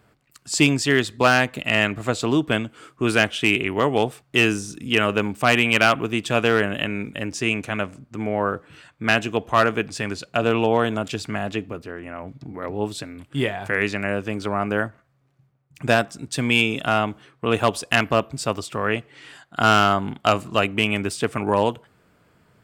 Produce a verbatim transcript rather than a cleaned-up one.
seeing Sirius Black and Professor Lupin, who is actually a werewolf, is, you know, them fighting it out with each other and, and, and seeing kind of the more magical part of it and seeing this other lore and not just magic, but they're, you know, werewolves and yeah. fairies and other things around there. That, to me, um, really helps amp up and sell the story um, of, like, being in this different world.